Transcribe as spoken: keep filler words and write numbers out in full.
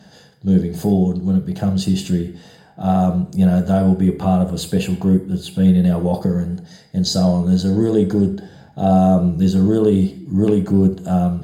moving forward when it becomes history. Um, you know, they will be a part of a special group that's been in our locker and, and so on. There's a really good, um, there's a really, really good um,